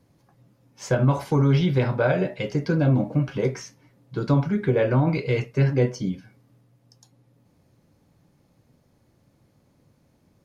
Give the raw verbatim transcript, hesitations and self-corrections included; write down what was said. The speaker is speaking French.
Sa morphologie verbale est étonnamment complexe, d'autant plus que la langue est ergative.